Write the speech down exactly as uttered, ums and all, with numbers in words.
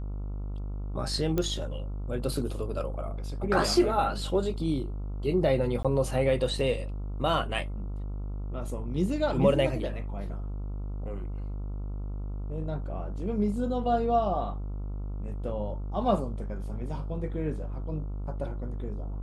まあ支援物資はね、割とすぐ届くだろうから。ガスは正直、現代の日本の災害として、まあない。まあそう、水が埋もれない限りだね、怖いな。うん。で、なんか、自分水の場合は、えっと、アマゾンとかでさ、水運んでくれるじゃん。運ん、買ったら運んでくれるじゃん。